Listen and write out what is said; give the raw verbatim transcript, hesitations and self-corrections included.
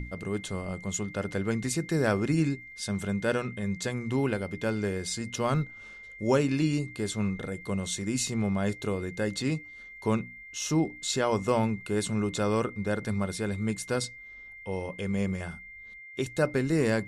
aprovecho a consultarte. El veintisiete de abril se enfrentaron en Chengdu, la capital de Sichuan, Wei Li, que es un reconocidísimo maestro de Tai Chi, con Xu Xiaodong, que es un luchador de artes marciales mixtas o M M A. Esta pelea,